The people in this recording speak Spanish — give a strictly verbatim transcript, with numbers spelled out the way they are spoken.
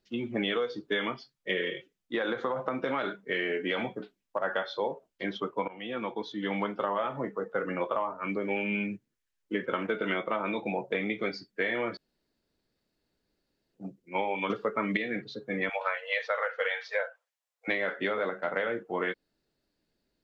ingeniero de sistemas eh, y a él le fue bastante mal. Eh, digamos que fracasó en su economía, no consiguió un buen trabajo y pues terminó trabajando en un, literalmente terminó trabajando como técnico en sistemas. No, no le fue tan bien, entonces teníamos ahí esa referencia negativa de la carrera y por eso